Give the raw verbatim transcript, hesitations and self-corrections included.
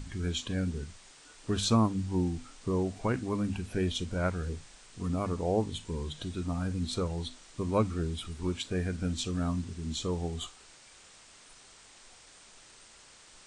to his standard, were some who, though quite willing to face a battery, were not at all disposed to deny themselves the luxuries with which they had been surrounded in Soho's.